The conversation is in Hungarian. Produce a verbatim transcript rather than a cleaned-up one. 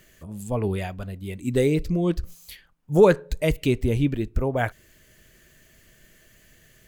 valójában egy ilyen idejét múlt. Volt egy-két ilyen hibrid próbák,